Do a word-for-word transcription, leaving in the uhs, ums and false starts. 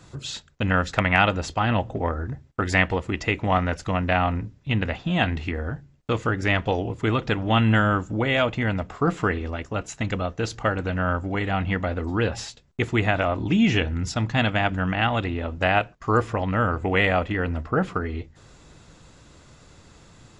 the nerves coming out of the spinal cord. For example, if we take one that's going down into the hand here. So for example, if we looked at one nerve way out here in the periphery, like let's think about this part of the nerve way down here by the wrist. If we had a lesion, some kind of abnormality of that peripheral nerve way out here in the periphery,